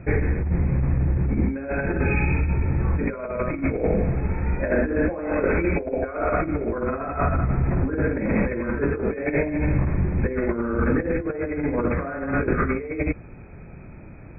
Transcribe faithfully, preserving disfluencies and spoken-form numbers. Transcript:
message to God's people. And at this point, the people, God's people were not listening. They were disobeying. They were manipulating or trying to create